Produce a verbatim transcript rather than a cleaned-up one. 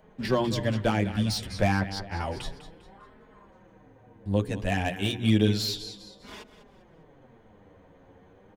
drones are going to die. Beast backs out. Look at that. Eight mutas.